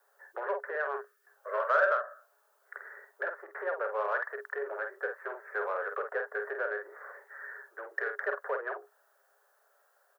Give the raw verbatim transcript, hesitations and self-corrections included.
Bonjour Pierre. Bonjour Joël. Merci Pierre d'avoir accepté mon invitation sur le podcast Tes Maladies. Donc Pierre Poignant,